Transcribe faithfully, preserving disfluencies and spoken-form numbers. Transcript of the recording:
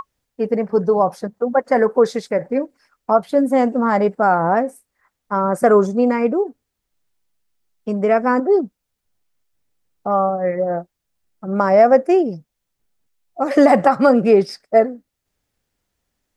इतने फुद्दू ऑप्शन तो, बट चलो कोशिश करती हूँ। ऑप्शंस हैं तुम्हारे पास, आ, सरोजनी नायडू, इंदिरा गांधी, और अ, मायावती, और लता मंगेशकर।